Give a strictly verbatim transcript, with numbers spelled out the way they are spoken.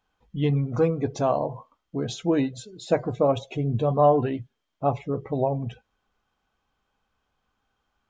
Ynglingatal, where Swedes sacrificed King Domalde after a prolonged